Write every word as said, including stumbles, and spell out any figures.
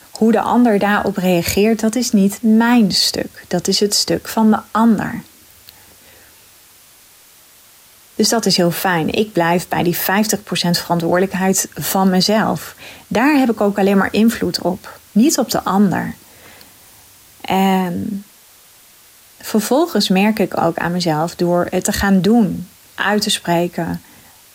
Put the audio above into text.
Hoe de ander daarop reageert, dat is niet mijn stuk. Dat is het stuk van de ander. Dus dat is heel fijn. Ik blijf bij die vijftig procent verantwoordelijkheid van mezelf. Daar heb ik ook alleen maar invloed op. Niet op de ander. En vervolgens merk ik ook aan mezelf door het te gaan doen, uit te spreken,